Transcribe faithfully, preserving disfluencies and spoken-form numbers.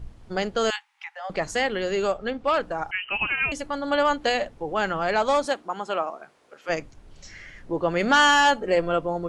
momento de que tengo que hacerlo. Yo digo, no importa, como hice cuando me levanté, pues bueno, era doce, vamos a hacerlo ahora. Perfecto. Busco mi mat, me lo pongo muy